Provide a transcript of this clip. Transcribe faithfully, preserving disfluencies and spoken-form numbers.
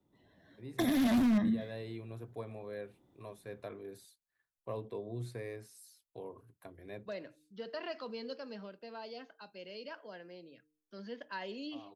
Dice, y ya de ahí uno se puede mover, no sé, tal vez por autobuses, por camionetas. Bueno, yo te recomiendo que mejor te vayas a Pereira o Armenia. Entonces ahí Ah,